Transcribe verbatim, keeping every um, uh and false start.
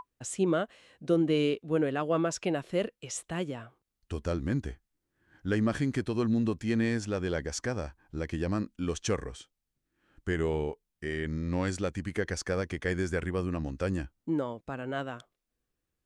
la cima, donde, bueno, el agua más que nacer estalla. Totalmente. La imagen que todo el mundo tiene es la de la cascada, la que llaman los chorros. Pero eh, no es la típica cascada que cae desde arriba de una montaña. No, para nada.